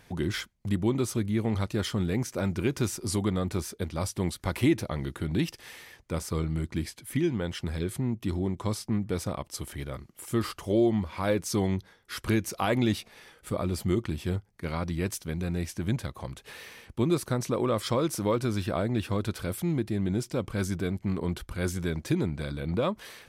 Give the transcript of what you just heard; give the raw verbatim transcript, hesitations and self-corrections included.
Logisch, die Bundesregierung hat ja schon längst ein drittes sogenanntes Entlastungspaket angekündigt. Das soll möglichst vielen Menschen helfen, die hohen Kosten besser abzufedern. Für Strom, Heizung, Sprit, eigentlich für alles Mögliche, gerade jetzt, wenn der nächste Winter kommt. Bundeskanzler Olaf Scholz wollte sich eigentlich heute treffen mit den Ministerpräsidenten und Präsidentinnen der Länder.